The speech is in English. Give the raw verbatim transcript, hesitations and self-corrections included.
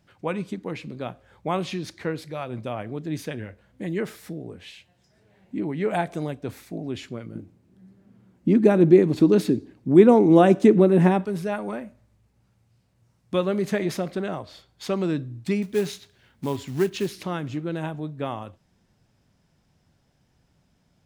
Why do you keep worshiping God? Why don't you just curse God and die? What did he say to her? Man, you're foolish. You, you're acting like the foolish women. You got to be able to listen. We don't like it when it happens that way. But let me tell you something else. Some of the deepest, most richest times you're going to have with God